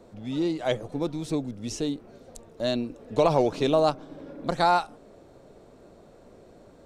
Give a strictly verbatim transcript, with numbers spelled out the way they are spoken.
gudbiyay ay xukuumaddu u soo gudbisay een golaha wakiilada marka